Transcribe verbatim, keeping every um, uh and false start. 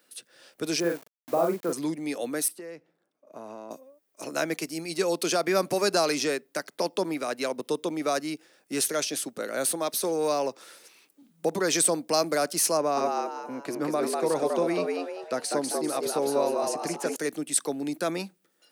Pretože baviť sa s ľuďmi o meste, a, ale najmä keď im ide o to, že aby vám povedali, že tak toto mi vadí, alebo toto mi vadí, je strašne super. A ja som absolvoval, poprvé, že som plán Bratislava, keď sme ho mali skoro hotový, tak som s ním absolvoval asi tridsať stretnutí s komunitami.